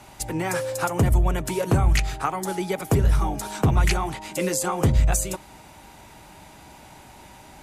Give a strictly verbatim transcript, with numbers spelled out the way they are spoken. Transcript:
But now, I don't ever wanna be alone. I don't really ever feel at home. On my own, in the zone, I see